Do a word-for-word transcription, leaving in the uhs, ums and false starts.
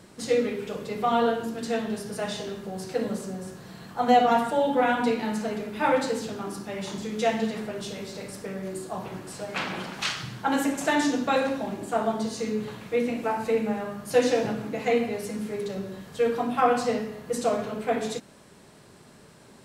to reproductive violence, maternal dispossession and forced killessness, and thereby foregrounding enslaved imperatives for emancipation through gender-differentiated experience of enslavement. And as an extension of both points, I wanted to rethink black female socio-economic behaviours in freedom through a comparative historical approach to